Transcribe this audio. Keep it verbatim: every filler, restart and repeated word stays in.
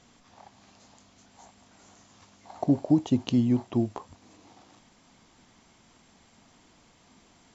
кукутики ютуб